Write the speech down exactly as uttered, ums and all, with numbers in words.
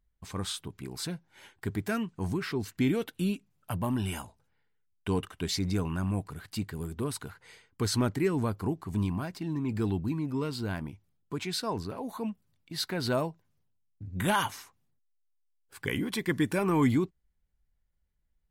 расступился, капитан вышел вперед и обомлел. Тот, кто сидел на мокрых тиковых досках, посмотрел вокруг внимательными голубыми глазами, почесал за ухом и сказал «Гав!». В каюте капитана уют